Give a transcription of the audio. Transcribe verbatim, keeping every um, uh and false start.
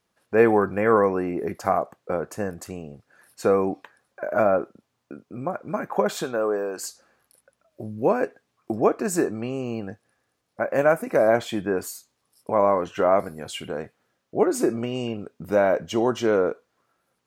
They were narrowly a top uh, ten team. So uh, my my question though is, what what does it mean? And I think I asked you this while I was driving yesterday. What does it mean that Georgia